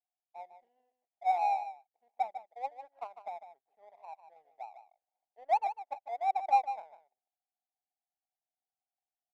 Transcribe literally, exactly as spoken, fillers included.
and he, uh, he signed a four-year contract for two and a half million dollars. In N F L terms,